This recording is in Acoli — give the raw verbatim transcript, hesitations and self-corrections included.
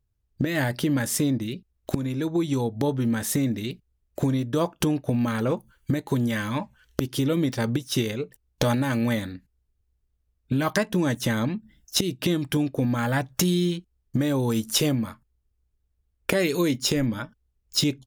Me ki Masindi kun ilubo yo Bobby Masindi kun idok tung kumalo me kunyao pi kilomita abicel ton ang'wen. Loke tung acam ci ikem tung kumalo atir me o Ichema. Ka i o Ichema, cik